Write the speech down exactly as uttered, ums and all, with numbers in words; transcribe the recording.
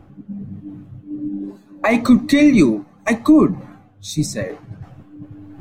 "I could tell you, I could," she said.